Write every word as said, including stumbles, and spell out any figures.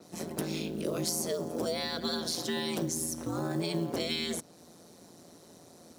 Your silk web of strength spun in this.